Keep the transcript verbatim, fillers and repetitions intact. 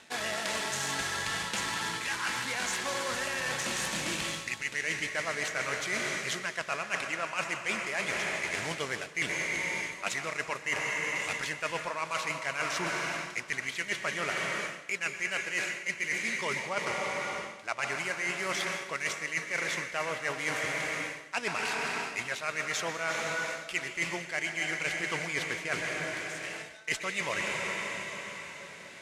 Mi primera invitada de esta noche es una catalana que lleva más de veinte años en el mundo de la tele. Ha sido reportera, ha presentado programas en Canal Sur, en Televisión Española, en Antena tres, en Telecinco, en cuatro. La mayoría de ellos con excelentes resultados de audiencia. Además, ella sabe de sobra que le tengo un cariño y un respeto muy especial. Es Toñi Moreno.